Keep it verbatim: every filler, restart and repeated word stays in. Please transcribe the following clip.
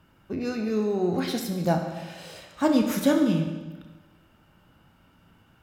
유유 하셨습니다. 아니 부장님